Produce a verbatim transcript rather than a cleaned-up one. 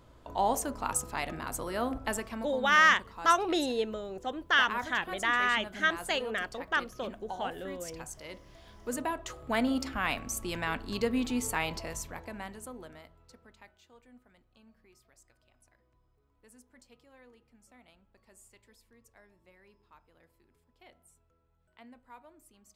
also classified a mazzolille as a chemical กูว่าต้องมีมึงส้มตำขาดไม่ได้ห้ามเซ็งนะต้องตำสดกูขอเลย was about twenty times the amount E W G scientists recommend as a limit to protect children from an increased risk of cancer. This is particularly concerning because citrus fruits are a very popular food for kids. And the problem seems